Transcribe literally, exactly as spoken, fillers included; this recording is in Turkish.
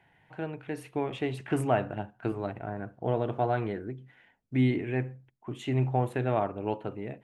Ankara'nın klasik o şey işte Kızılay'da. Ha, Kızılay aynen. Oraları falan gezdik. Bir rap Şirin konseri vardı Rota diye.